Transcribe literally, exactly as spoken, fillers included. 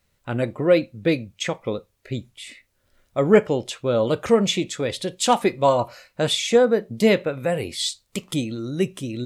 and a great big chocolate peach, a ripple twirl, a crunchy twist, a toffee bar, a sherbet dip, a very sticky, licky